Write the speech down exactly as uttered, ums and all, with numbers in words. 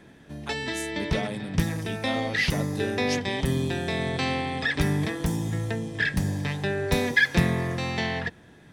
Angst mit deinem Kriegerschattenspiel.